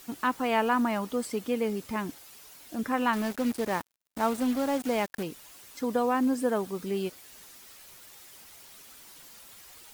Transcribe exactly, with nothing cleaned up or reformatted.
आफाया लामायाव दसे गेलेहैथां। ओंखारलाङो गोमजोरा। रावजोंबो रायज्लायाखै। सौदावआ नोजोराव गोग्लैयो।